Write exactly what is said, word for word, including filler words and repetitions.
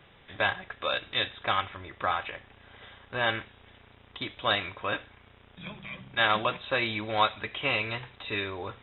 back, but it's gone from your project. Then keep playing the clip. Now let's say you want the king to